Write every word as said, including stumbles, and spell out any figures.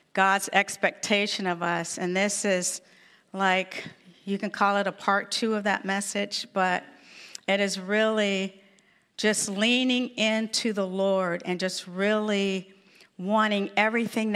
God's expectation of us. And this is like, you can call it a part two of that message, but it is really just leaning into the Lord and just really wanting everything